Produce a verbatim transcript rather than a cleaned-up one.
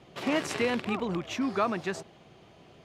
Can't stand people who chew gum and just